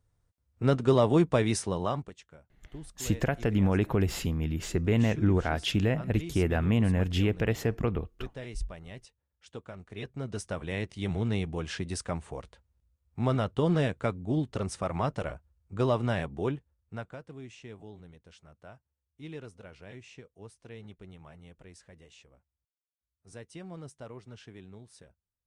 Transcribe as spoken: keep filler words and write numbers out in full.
Si tratta di molecole simili, sebbene l'uracile richieda meno energie per essere prodotto. Что конкретно доставляет ему наибольший дискомфорт. Монотонная, как гул трансформатора, головная боль, накатывающая волнами тошнота или раздражающее острое непонимание происходящего. Затем он осторожно шевельнулся,